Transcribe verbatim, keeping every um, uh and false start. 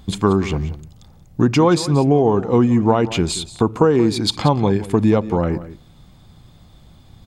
Version. Rejoice in the Lord, O ye righteous, for praise is comely for the upright.